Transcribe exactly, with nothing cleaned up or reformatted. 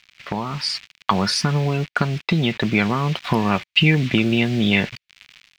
For us, our sun will continue to be around for a few billion years.